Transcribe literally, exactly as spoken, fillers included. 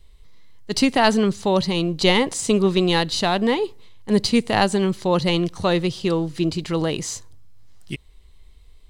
The two thousand fourteen Jantz Single Vineyard Chardonnay and the two thousand fourteen Clover Hill Vintage Release.